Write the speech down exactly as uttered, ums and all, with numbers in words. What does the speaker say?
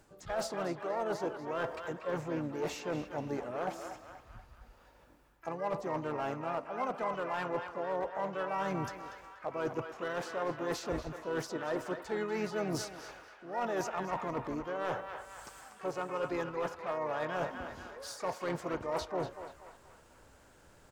Testimony, God is at work in every nation on the earth. And I wanted to underline that. I wanted to underline what Paul underlined about the prayer celebration on Thursday night for two reasons. One is I'm not going to be there because I'm going to be in North Carolina suffering for the gospel.